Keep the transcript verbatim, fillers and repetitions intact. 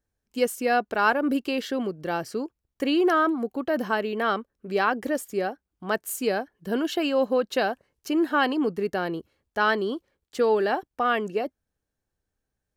इत्यस्य प्रारम्भिकेषु मुद्रासु त्रीणां मुकुटधारिणां व्याघ्रस्य, मत्स्य, धनुषयोः च चिह्नानि मुद्रितानि, तानि चोल पाण्ड्य